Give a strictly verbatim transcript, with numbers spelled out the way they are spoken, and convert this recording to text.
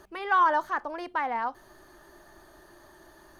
ไม่รอแล้วค่ะต้องรีบไปแล้ว